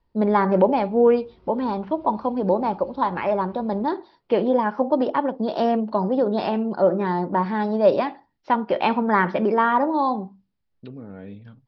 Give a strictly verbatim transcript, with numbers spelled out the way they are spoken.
Mình làm thì bố mẹ vui, bố mẹ hạnh phúc, còn không thì bố mẹ cũng thoải mái để làm cho mình á, kiểu như là không có bị áp lực như em. Còn ví dụ như em ở nhà bà hai như vậy á, xong kiểu em không làm sẽ bị la đúng không? Đúng rồi,